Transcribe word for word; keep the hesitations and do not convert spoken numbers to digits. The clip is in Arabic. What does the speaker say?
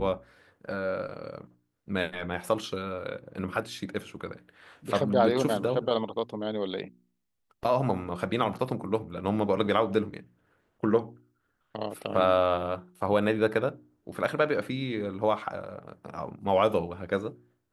هو آه، ما ما يحصلش آه، ان محدش يتقفش وكده يعني. بيخبي عليهم فبتشوف يعني، ده. بيخبي على مراتاتهم يعني ولا ايه؟ اه هم مخبيين على مراتاتهم كلهم، لان هم بقول لك بيلعبوا بديلهم يعني كلهم. اه ف... تمام. فهو النادي ده كده. وفي الاخر بقى بيبقى فيه اللي هو ح... موعظه وهكذا.